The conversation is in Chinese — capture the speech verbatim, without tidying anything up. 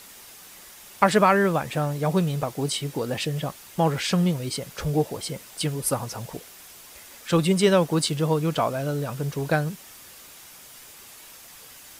二十八日晚上，杨惠敏把国旗裹在身上，冒着生命危险冲过火线，进入四行仓库。守军接到国旗之后，就找来了两根竹竿，